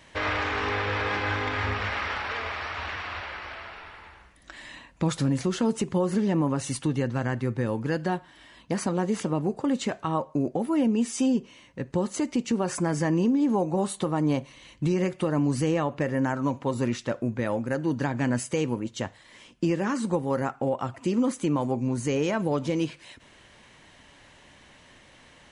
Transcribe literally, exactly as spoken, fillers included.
Poštovani slušalci, pozdravljamo vas iz studija dva Radio Beograda. Ja sam Vladislava Vukolić, a u ovoj emisiji podsjetit ću vas na zanimljivo gostovanje direktora Muzeja opere Narodnog pozorišta u Beogradu, Dragana Stevovića, i razgovora o aktivnostima ovog muzeja vođenih